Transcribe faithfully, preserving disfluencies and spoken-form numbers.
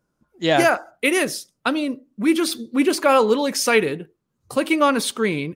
Yeah. Yeah, it is. I mean, we just we just got a little excited clicking on a screen